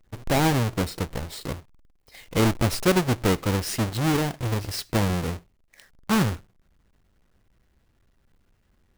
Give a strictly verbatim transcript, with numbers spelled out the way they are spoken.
buttare in questo posto. E il pastore di pecore si gira e le risponde: ah,